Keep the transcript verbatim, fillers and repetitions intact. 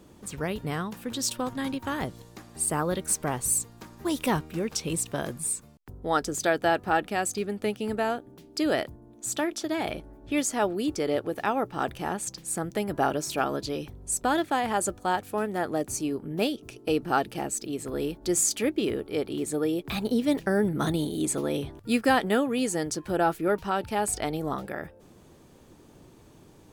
It's right now for just twelve ninety-five. Salad Express. Wake up your taste buds. Want to start that podcast you've been thinking about? Do it. Start today. Here's how we did it with our podcast, Something About Astrology. Spotify has a platform that lets you make a podcast easily, distribute it easily, and even earn money easily. You've got no reason to put off your podcast any longer.